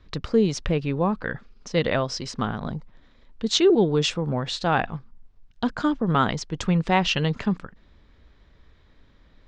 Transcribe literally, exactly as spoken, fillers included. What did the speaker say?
to please Peggy Walker," said Elsie, smiling. "But you will wish for more style, a compromise between fashion and comfort."